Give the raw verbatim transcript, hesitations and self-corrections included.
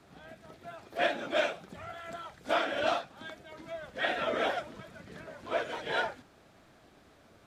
In the middle.